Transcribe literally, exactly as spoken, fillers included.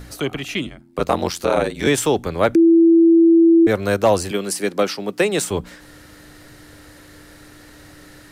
С той причине. Потому что ю эс Open, во-первых, наверное, дал зеленый свет большому теннису.